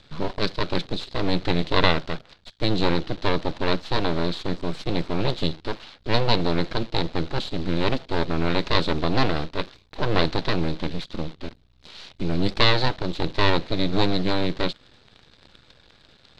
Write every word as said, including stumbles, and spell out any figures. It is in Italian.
è stata esplicitamente dichiarata: spingere tutta la popolazione verso i confini con l'Egitto, rendendo nel contempo impossibile il ritorno nelle case abbandonate, ormai totalmente distrutte. In ogni caso, concentrare più di due milioni di persone